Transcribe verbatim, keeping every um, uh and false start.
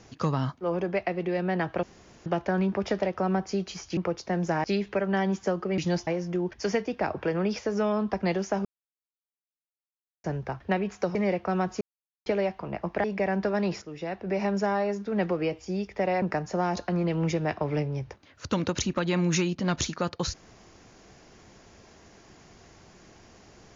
Dlouhodobě evidujeme naprosto zanedbatelný počet reklamací čistým počtem zájezdů v porovnání s celkovým množstvím zájezdů. Co se týká uplynulých sezón, tak nedosahuje procenta. Navíc toho reklamací chtěli jako neopravdí garantovaných služeb během zájezdu nebo věcí, které kancelář ani nemůžeme ovlivnit. V tomto případě může jít například o